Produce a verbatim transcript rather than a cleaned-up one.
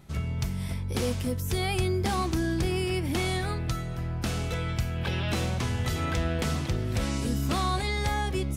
It kept saying don't believe him. You fall in love, you